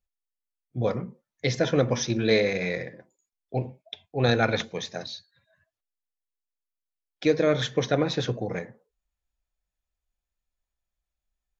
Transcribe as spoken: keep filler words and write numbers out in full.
Bueno, esta es una posible, un- una de las respuestas. ¿Qué otra respuesta más se os ocurre?